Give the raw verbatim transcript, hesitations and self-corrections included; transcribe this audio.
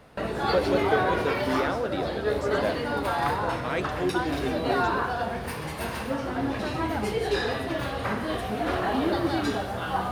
But, but the, the reality of it is that I totally engage with